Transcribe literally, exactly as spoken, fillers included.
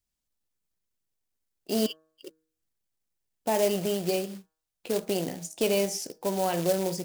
Y para el D J, ¿qué opinas? ¿Quieres como algo de música